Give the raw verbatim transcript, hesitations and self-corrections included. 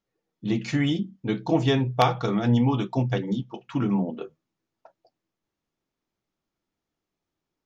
Les cuys ne conviennent pas comme animaux de compagnie pour tout le monde.